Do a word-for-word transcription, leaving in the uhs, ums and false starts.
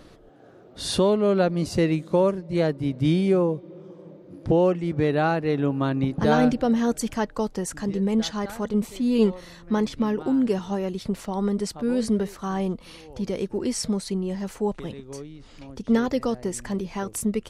Solo la misericordia di Dio può liberare l'umanità. Allein die Barmherzigkeit Gottes kann die Menschheit vor den vielen, manchmal ungeheuerlichen Formen des Bösen befreien, die der Egoismus in ihr hervorbringt. Die Gnade Gottes kann die Herzen bekehren.